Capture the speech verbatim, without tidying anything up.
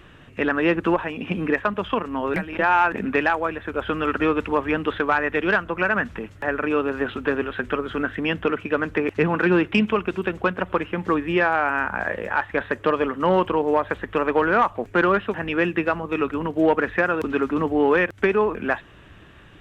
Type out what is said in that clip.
En la medida que tú vas ingresando a Osorno, la calidad del agua y la situación del río que tú vas viendo se va deteriorando claramente. El río desde, desde los sectores de su nacimiento, lógicamente, es un río distinto al que tú te encuentras, por ejemplo, hoy día hacia el sector de los Notros o hacia el sector de Golbe Bajo. Pero eso es a nivel, digamos, de lo que uno pudo apreciar, de lo que uno pudo ver, pero las